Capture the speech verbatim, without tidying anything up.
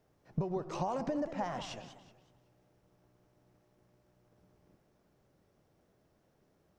But we're caught up in the passion.